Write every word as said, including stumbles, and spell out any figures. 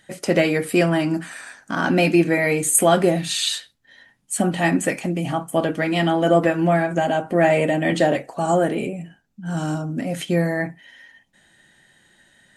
If today you're feeling uh, maybe very sluggish, sometimes it can be helpful to bring in a little bit more of that upright, energetic quality. Um, if you're